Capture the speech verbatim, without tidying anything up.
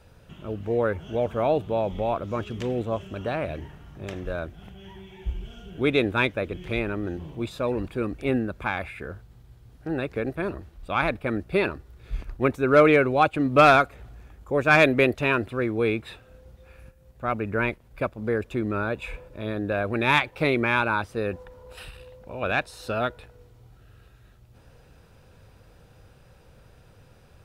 Old boy Walter Osbald bought a bunch of bulls off my dad, and uh, we didn't think they could pen them, and we sold them to them in the pasture, and they couldn't pen them. So I had to come and pen them. Went to the rodeo to watch them buck. Of course, I hadn't been in town three weeks. Probably drank a couple beers too much. And uh, when the act came out, I said, "Oh, that sucked."